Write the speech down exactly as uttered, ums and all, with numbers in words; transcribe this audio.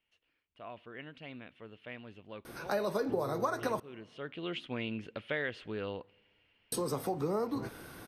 to offer entertainment for the families of local. Aí ela vai embora. Agora que ela included circular swings, a Ferris wheel. Pessoas afogando.